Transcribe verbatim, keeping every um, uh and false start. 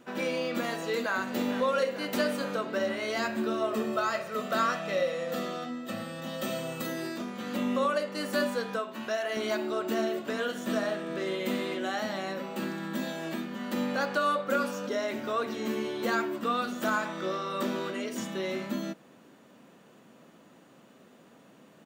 Kým mezi námi v politice se to bere jako lupák s lupákem. V politice se to bere jako debil s debilem. Tato prostě chodí jako za komunisty.